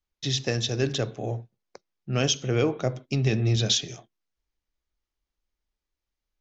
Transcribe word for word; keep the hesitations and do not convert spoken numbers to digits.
L'existència del Japó no es preveu cap indemnització.